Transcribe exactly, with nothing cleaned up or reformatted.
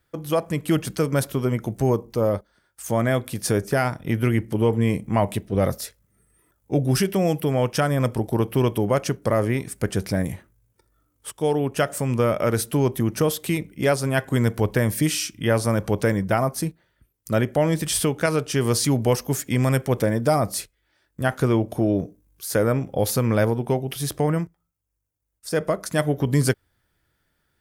златни килчета, вместо да ми купуват а, фланелки, цветя и други подобни малки подаръци. Оглушителното мълчание на прокуратурата обаче прави впечатление. Скоро очаквам да арестуват и Учовски, я за някой неплатен фиш, я за неплатени данъци. Нали помните, че се оказа, че Васил Божков има неплатени данъци? Някъде около седем-осем лева, доколкото си спомням. Все пак, с няколко дни за